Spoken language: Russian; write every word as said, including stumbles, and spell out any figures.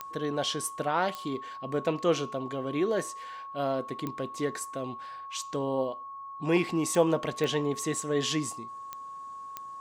наши страхи, об этом тоже там говорилось э, таким подтекстом, что мы их несем на протяжении всей своей жизни.